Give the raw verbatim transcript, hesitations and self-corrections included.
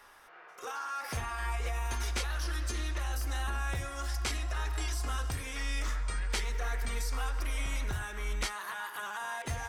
Плохая, я же тебя знаю. Ты так не смотри, ты так не смотри на меня.